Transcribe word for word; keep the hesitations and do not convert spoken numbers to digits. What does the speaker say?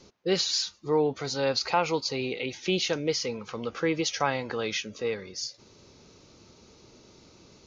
This rule preserves causality, a feature missing from the previous triangulation theories.